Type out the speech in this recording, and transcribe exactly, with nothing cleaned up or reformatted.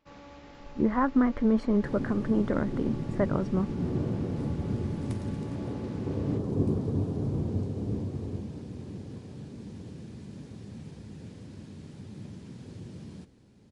"You have my permission to accompany Dorothy," said Ozma.